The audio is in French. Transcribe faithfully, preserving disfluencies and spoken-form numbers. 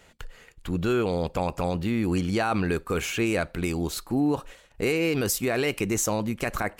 Tous deux ont entendu William le cocher appeler au secours, et M. Halleck est descendu quatre à